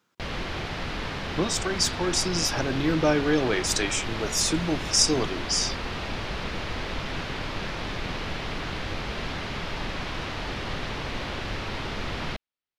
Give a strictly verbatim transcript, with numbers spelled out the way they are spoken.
Most racecourses had a nearby railway station with suitable facilities.